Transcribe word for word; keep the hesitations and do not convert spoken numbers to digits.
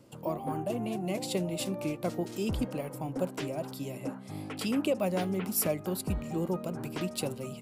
और Hyundai ने next generation Creta को एक ही प्लेटफॉर्म पर तैयार किया है। चीन के बाजार में भी सेल्टोस की जोरों पर बिक्री चल रही है।